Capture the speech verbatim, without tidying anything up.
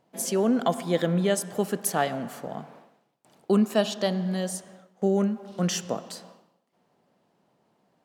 auf Jeremias Prophezeiung vor. Unverständnis, Hohn und Spott.